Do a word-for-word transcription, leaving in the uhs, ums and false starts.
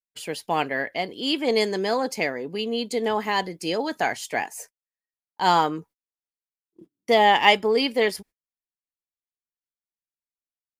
responder, and even in the military, we need to know how to deal with our stress. Um, the I believe there's